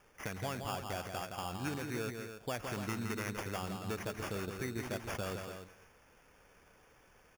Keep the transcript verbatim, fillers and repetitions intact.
Trent Horn Podcast dot com. Even if your question didn't get answered on this episode or the previous episode,